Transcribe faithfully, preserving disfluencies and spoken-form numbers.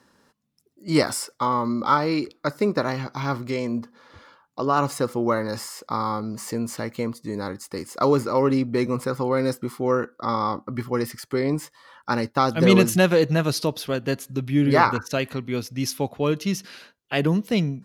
Yes, um, I I think that I ha- have gained a lot of self awareness um, since I came to the United States. I was already big on self awareness before uh, before this experience, and I thought I there mean, it's was never it never stops, right? That's the beauty of yeah, the cycle because these four qualities, I don't think